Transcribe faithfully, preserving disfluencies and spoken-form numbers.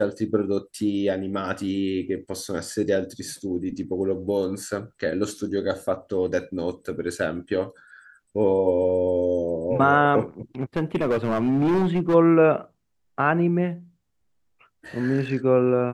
altri prodotti animati che possono essere di altri studi, tipo quello Bones, che è lo studio che ha fatto Death Note, per esempio. O... Ma o- senti una cosa, ma musical anime? Un musical